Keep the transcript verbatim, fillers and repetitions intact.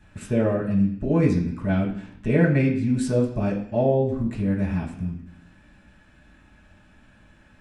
If there are any boys in the crowd, they are made use of by all who care to have them.